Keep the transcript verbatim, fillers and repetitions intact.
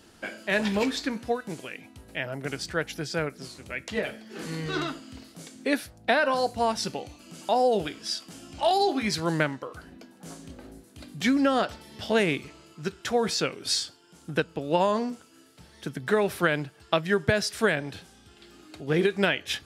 And most importantly, and I'm going to stretch this out if I can, mm. if at all possible, always, always remember, do not play the torsos that belong to the girlfriend of your best friend late at night.